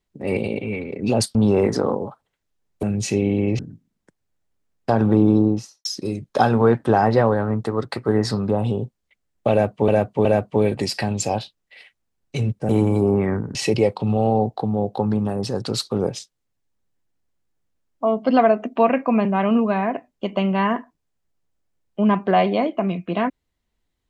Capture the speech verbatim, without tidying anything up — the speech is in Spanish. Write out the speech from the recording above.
eh, las mides o entonces tal vez eh, algo de playa, obviamente porque pues es un viaje para, para, para poder descansar. Entonces, eh, sería como, como combinar esas dos cosas. O pues la verdad te puedo recomendar un lugar que tenga una playa y también pirámides.